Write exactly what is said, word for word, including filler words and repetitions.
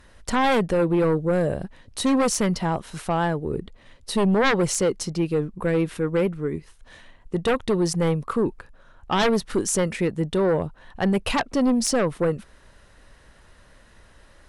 Tired though we all were, two were sent out for firewood. Two more were set to dig a grave for Redruth. The doctor was named Cook. I was put sentry at the door, and the captain himself went